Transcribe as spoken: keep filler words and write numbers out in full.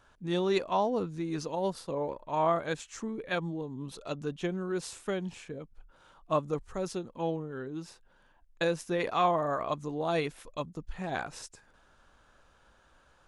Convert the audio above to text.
Nearly all of these also are as true emblems of the generous friendship of the present owners as they are of the life of the past.